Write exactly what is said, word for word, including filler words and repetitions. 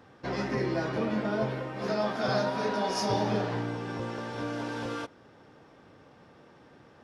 La bonne humeur, nous allons faire la fête ensemble.